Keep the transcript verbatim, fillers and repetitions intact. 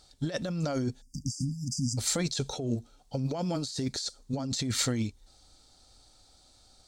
let them know that the formalities are free to call on one one six, one two three.